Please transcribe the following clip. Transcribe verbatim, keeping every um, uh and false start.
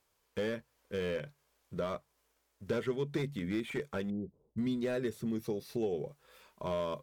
э, э, да. Даже вот эти вещи, они меняли смысл слова.